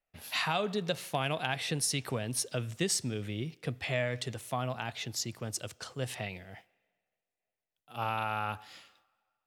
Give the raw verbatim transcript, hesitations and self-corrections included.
How did the final action sequence of this movie compare to the final action sequence of Cliffhanger? Uh,